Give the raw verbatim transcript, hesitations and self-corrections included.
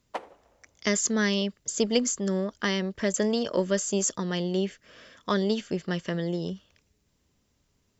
as my siblings know, I am presently overseas on my leave on leave with my family